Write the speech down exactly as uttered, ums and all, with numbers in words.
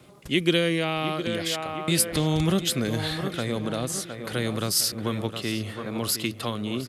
Jegreja Jaszka. Jest to mroczny krajobraz, krajobraz głębokiej morskiej toni.